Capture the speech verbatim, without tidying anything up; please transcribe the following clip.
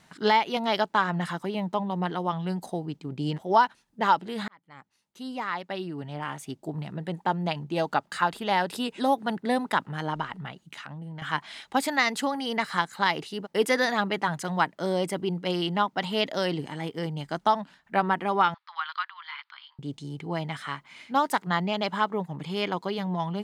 และยังไงก็ตามนะคะก็ยังต้องระมัดระวังเรื่องโควิดอยู่ดีเพราะว่าดาวพฤหัสน่ะที่ย้ายไปอยู่ในราศีกุมเนี่ยมันเป็นตำแหน่งเดียวกับคราวที่แล้วที่โรคมันเริ่มกลับมาระบาดใหม่อีกครั้งนึงนะคะเพราะฉะนั้นช่วงนี้นะคะใครที่เอ้ยจะเดินทางไปต่างจังหวัดเอ่ยจะบินไปนอกประเทศเอ่ยหรืออะไรเอ่ยเนี่ยก็ต้องระมัดระวังตัวแล้วก็ดูแลตัวเองดีๆด้วยนะคะนอกจากนั้นเนี่ยในภาพรวมของประเทศเราก็ยังมองเรื่อง